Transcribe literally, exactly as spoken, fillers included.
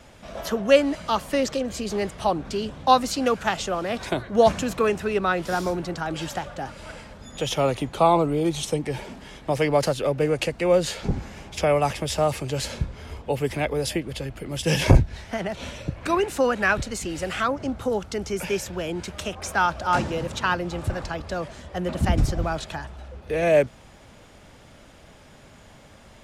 To win our first game of the season against Ponty, obviously no pressure on it. What was going through your mind at that moment in time as you stepped up? Just trying to keep calm and really just think, not thinking about how big of a kick it was. Just try to relax myself and just hopefully connect with this week, which I pretty much did. Going forward now to the season, how important is this win to kickstart our year of challenging for the title and the defence of the Welsh Cup? Yeah.